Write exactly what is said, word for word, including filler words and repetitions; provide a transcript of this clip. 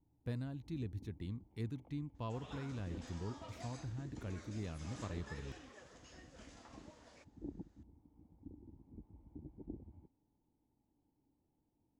Penalty ലഭിച്ച team എതിർ team power പ്ലേയിലായിരിക്കുമ്പോൾ short hand കളിക്കുകയാണെന്ന് പറയപ്പെടുന്നു.